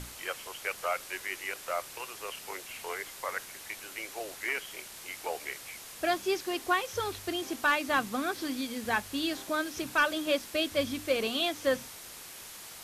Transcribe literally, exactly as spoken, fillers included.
e a sociedade deveria dar todas as condições para que se desenvolvessem igualmente. Francisco, e quais são os principais avanços e desafios quando se fala em respeito às diferenças